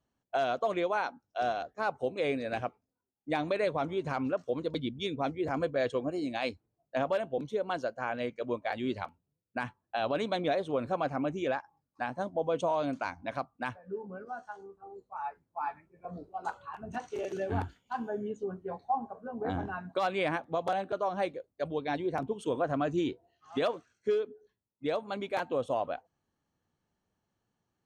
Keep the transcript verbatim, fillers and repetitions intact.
เอ่อต้องเรียกว่าเอ่อถ้าผมเองเนี่ยนะครับยังไม่ได้ความยุติธรรมแล้วผมจะไปหยิบยื่นความยุติธรรมให้ประชาชนเขาได้ยังไงนะครับเพราะฉะนั้นผมเชื่อมั่นศรัทธาในกระบวนการยุติธรรมนะเอ่อวันนี้มันมีหลายส่วนเข้ามาทำหน้าที่แล้วนะทั้งปปชต่างๆนะครับนะดูเหมือนว่าทางทางฝ่ายฝ่ายนึงจะระบุว่าหลักฐานมันชัดเจนเลยว่าท่านไปมีส่วนเกี่ยวข้องกับเรื่องเว็บพนันก็นี่ฮะเพราะฉะนั้นก็ต้องให้กระบวนการยุติธรรมทุกส่วนก็ทำหน้าที่เดี๋ยวคือเดี๋ยวมันมีการตรวจสอบอะ